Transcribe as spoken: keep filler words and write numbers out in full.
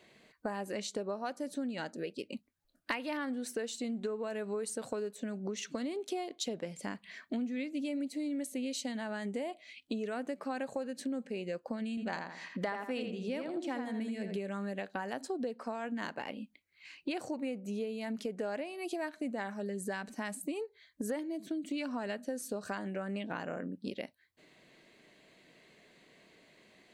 و از اشتباهاتتون یاد بگیرین. اگه هم دوست داشتین دوباره وایس خودتون رو گوش کنین که چه بهتر. اونجوری دیگه میتونین مثل یه شنونده ایراد کار خودتون رو پیدا کنین و دفعه دیگه اون کلمه یا گرامر غلط رو به کار نبرین. یه خوبی دیگه ای هم که داره اینه که وقتی در حال ضبط هستین ذهنتون توی حالت سخنرانی قرار میگیره.